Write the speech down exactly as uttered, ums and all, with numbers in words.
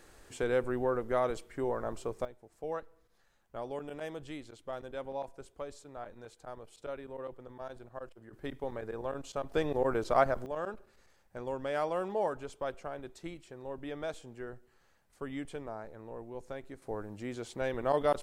You said every word of God is pure, and I'm so thankful for it. Now, Lord, in the name of Jesus, bind the devil off this place tonight in this time of study. Lord, open the minds and hearts of your people. May they learn something, Lord, as I have learned. And, Lord, may I learn more just by trying to teach and, Lord, be a messenger for you tonight. And, Lord, we'll thank you for it in Jesus' name. And all God's